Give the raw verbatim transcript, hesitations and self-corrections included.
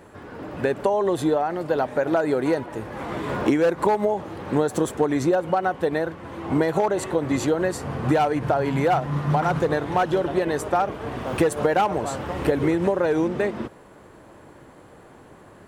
de todos los ciudadanos de la Perla de Oriente y ver cómo nuestros policías van a tener mejores condiciones de habitabilidad, van a tener mayor bienestar, que esperamos que el mismo redunde